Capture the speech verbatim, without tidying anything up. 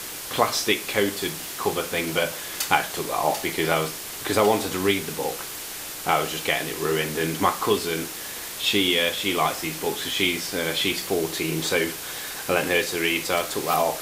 plastic coated cover thing, but I just took that off because I was because I wanted to read the book. I was just getting it ruined, and my cousin, she uh, she likes these books, so she's uh, she's fourteen, so I lent her to read, so I took that off.